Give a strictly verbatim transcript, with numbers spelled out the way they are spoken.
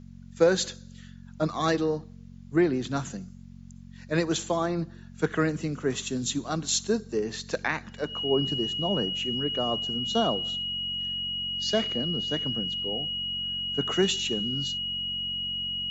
First, an idol really is nothing. And it was fine for Corinthian Christians who understood this to act according to this knowledge in regard to themselves. Second, the second principle, for Christians